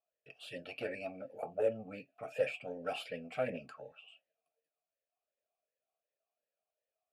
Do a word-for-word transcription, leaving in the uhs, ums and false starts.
it's into giving him a one-week professional wrestling training course.